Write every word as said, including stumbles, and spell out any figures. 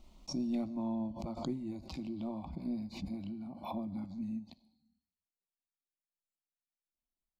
سیما بقیة الله فی العالمین.